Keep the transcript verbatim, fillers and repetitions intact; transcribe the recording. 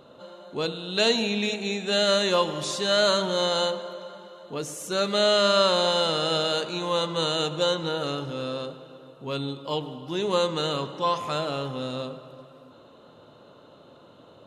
والليل إذا يغشاها والسماء وما بناها والأرض وما طحاها